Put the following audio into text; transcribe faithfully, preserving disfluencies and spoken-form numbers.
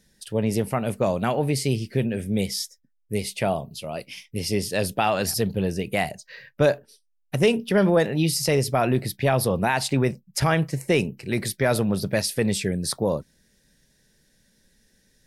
when he's in front of goal. Now, obviously, he couldn't have missed this chance, right? This is as about as simple as it gets. But I think, do you remember when I used to say this about Lucas Piazon, that actually with time to think, Lucas Piazon was the best finisher in the squad?